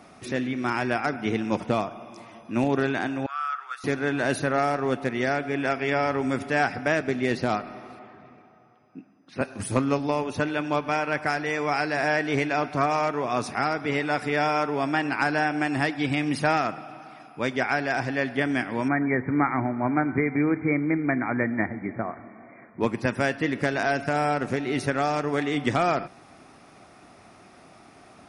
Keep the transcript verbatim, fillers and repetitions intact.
سلم على عبده المختار، نور الأنوار وسر الأسرار وترياق الأغيار ومفتاح باب اليسار، صلى الله وسلم وبارك عليه وعلى آله الأطهار وأصحابه الأخيار ومن على منهجهم سار، واجعل أهل الجمع ومن يسمعهم ومن في بيوتهم ممن على النهج سار، واقتفى تلك الآثار في الإسرار والإجهار.